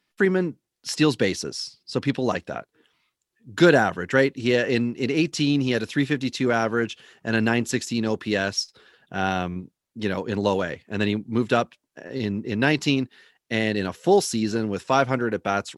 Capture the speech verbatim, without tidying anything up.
Freeman steals bases, so people like that. Good average, right? He in in eighteen he had a three fifty-two average and a nine sixteen O P S, um, you know, in low A, and then he moved up in in nineteen, and in a full season with five hundred at bats,